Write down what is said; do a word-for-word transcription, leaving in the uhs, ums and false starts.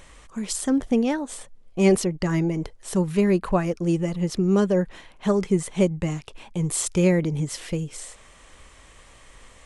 or something else," answered Diamond, so very quietly that his mother held his head back and stared in his face.